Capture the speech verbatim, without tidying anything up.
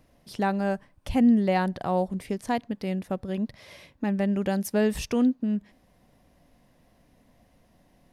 lange kennenlernt auch und viel Zeit mit denen verbringt. Ich meine, wenn du dann zwölf Stunden